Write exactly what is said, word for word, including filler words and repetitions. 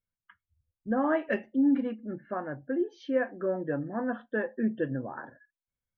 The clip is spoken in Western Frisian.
Nei it yngripen fan 'e polysje gong de mannichte útinoar.